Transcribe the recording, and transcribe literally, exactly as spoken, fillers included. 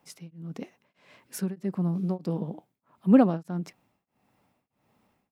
しているので、それでこの喉を村間さんって